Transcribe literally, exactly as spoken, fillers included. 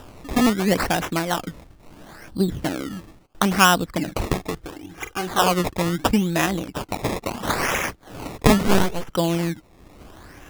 some of you had trashed my life recently on how I was going to stick with things, on how I was going to manage all of us. And here I was going